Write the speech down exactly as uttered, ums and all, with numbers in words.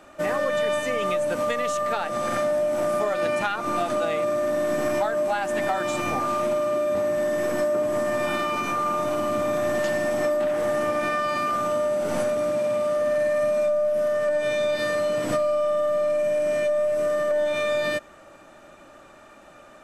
Now what you're seeing is the finished cut for the top of the hard plastic arch support.